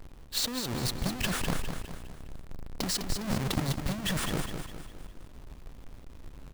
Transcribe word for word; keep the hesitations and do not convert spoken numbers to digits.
Soul is beautiful. Disappointment is beautiful.